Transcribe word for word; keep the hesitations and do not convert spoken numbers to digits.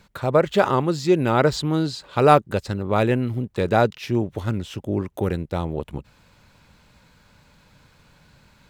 خبر چھےٚ آمٕژ زِ نارس منٛز ہلاک گژھَن والٮ۪ن ہُنٛد تعداد چھُ وُہَن سکوٗل کورٮ۪ن تام ووتمُت۔